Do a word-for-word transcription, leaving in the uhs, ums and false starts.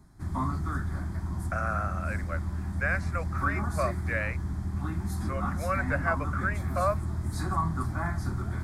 On the third deck. Ah, uh, anyway. National Cream Puff Day. So if you wanted to have a cream puff, sit on the backs of the